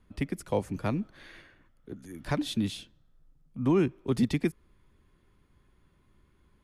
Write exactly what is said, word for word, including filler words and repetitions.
Tickets kaufen kann. Kann ich nicht. Null. Und die Tickets